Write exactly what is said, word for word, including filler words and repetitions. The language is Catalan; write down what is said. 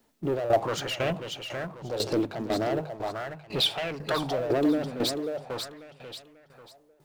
Durant la processó, des del campanar, es fa el toc de venda fest.